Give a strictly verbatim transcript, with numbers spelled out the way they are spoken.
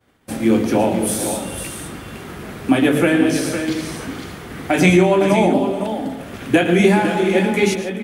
your jobs. My dear friends, I think you all know that we have the education